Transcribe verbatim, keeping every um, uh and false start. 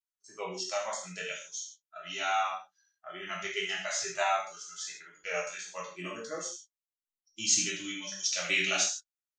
que buscar bastante lejos. Había, había una pequeña caseta, pues no sé, creo que queda tres o cuatro kilómetros, y sí que tuvimos pues, que abrir las